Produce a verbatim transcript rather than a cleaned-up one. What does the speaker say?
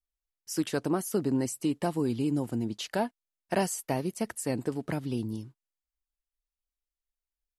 С учетом особенностей того или иного новичка расставить акценты в управлении.